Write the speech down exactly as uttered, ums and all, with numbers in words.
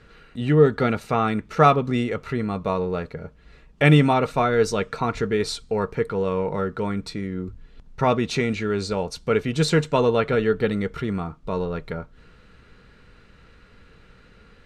you are going to find probably a prima balalaika. Any modifiers like contrabass or piccolo are going to probably change your results. But if you just search balalaika, you're getting a prima balalaika.